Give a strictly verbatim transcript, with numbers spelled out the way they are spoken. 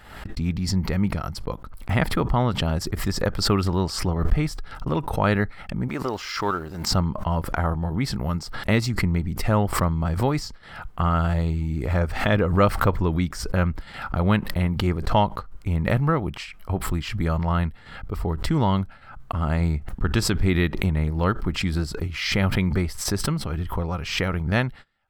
Deities and Demigods book. I have to apologize if this episode is a little slower paced, a little quieter, and maybe a little shorter than some of our more recent ones. As you can maybe tell from my voice, I have had a rough couple of weeks. Um, I went and gave a talk in Edinburgh, which hopefully should be online before too long. I participated in a LARP which uses a shouting-based system, so I did quite a lot of shouting then.